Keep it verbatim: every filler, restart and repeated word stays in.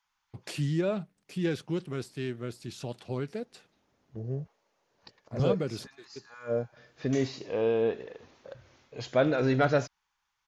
Kia, Kia ist gut, weil es die, weil es die Sott haltet. Mhm. Also ja, weil das, das äh, finde ich äh, spannend. Also ich mache das